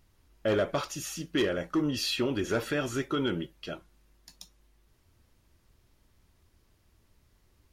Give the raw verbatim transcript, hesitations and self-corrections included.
Elle a participé à la commission des Affaires économiques.